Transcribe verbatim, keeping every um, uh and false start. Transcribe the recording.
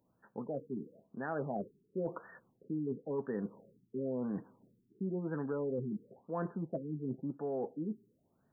Well, guess what? Now they have six teams open, and two days in a row they had twenty thousand people each.